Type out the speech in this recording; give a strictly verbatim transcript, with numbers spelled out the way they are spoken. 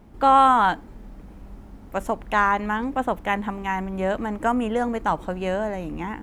ก็ประสบการณ์มั้งประสบการณ์ทำงานมันเยอะมันก็มีเรื่องไปตอบเขาเยอะอะไรอย่างเงี้ย